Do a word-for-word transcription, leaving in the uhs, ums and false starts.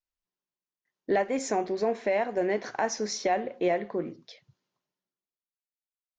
La descente aux enfers d'un être asocial et alcoolique.